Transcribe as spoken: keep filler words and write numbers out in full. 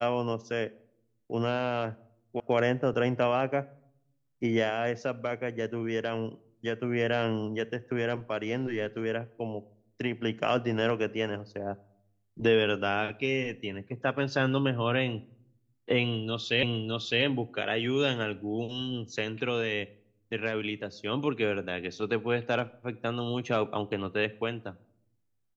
o no sé, unas cuarenta o treinta vacas y ya esas vacas ya tuvieran, ya tuvieran, ya te estuvieran pariendo y ya tuvieras como triplicado el dinero que tienes. O sea, de verdad que tienes que estar pensando mejor en, en, no sé, en, no sé, en buscar ayuda en algún centro de, de rehabilitación, porque de verdad que eso te puede estar afectando mucho, au- aunque no te des cuenta.